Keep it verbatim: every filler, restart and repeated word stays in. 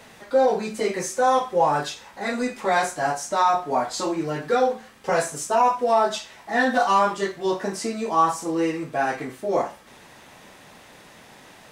Go, we take a stopwatch and we press that stopwatch. So we let go, press the stopwatch, and the object will continue oscillating back and forth.